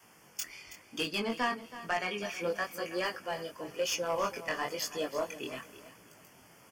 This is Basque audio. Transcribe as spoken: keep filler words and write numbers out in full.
Gehienetan, baralla flotatzaileak baino konplexuagoak eta garestiagoak dira.